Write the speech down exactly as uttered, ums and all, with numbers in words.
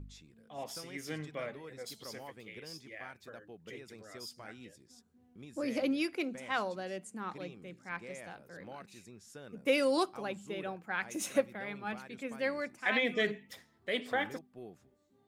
mentiras. São esses ditadores que promovem grande parte da pobreza em seus países. Well, and you can tell that it's not like they practice that very much. They look like they don't practice it very much because there were times. I mean, they they practice.